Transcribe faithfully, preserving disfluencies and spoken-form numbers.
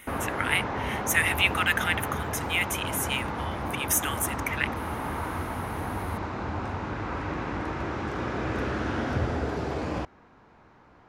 right? So have you got a kind of continuity issue, or you've started collecting?